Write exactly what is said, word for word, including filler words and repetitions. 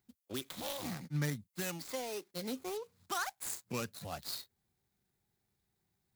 We can't make them say anything but. But what?